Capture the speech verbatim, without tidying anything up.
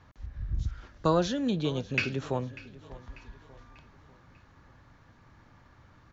положи мне денег на телефон